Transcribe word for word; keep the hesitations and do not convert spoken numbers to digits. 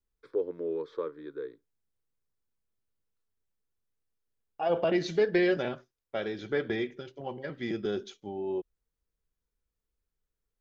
formou a sua vida aí? Ah, eu parei de beber, né? Parei de beber que transformou a minha vida. Tipo,